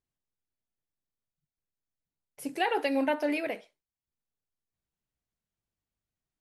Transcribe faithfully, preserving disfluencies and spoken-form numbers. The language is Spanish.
Sí, claro, tengo un rato libre.